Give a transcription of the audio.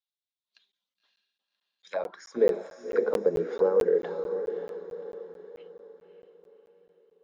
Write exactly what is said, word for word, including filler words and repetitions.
Without Smith, the company floundered.